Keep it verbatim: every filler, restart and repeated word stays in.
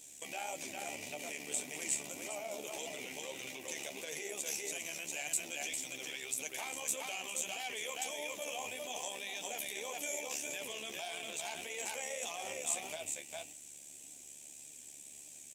Down, down, the papers and waits from the crowd. The hogan and broken will kick up their heels, singing and dancing, the jigs and the reels. The Camos, O'Donnells, and Larry O'Toole, Maloney, Mahoney, and Lefty O'Doul. Neville and the band as happy as they are. Sing Pat, sing Pat.